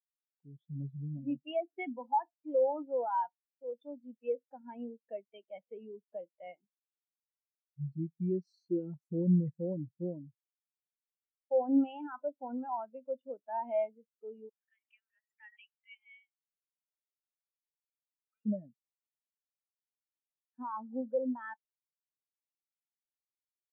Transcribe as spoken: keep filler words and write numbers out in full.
GPS से बहुत close हो आप, सोचो जीपीएस कहाँ यूज करते, कैसे यूज करते हैं। जीपीएस फोन में फोन फोन फोन में यहाँ पर फोन में और भी कुछ होता है जिसको यूज करके हम रास्ता देखते हैं। मैप, हाँ गूगल मैप।